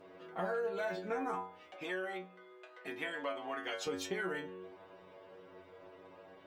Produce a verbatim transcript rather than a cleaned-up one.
I heard last, no, no. Hearing and hearing by the word of God. So it's hearing